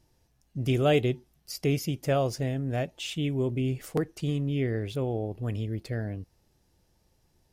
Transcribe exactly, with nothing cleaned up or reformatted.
Delighted, Stacy tells him that she will be fourteen years old when he returns.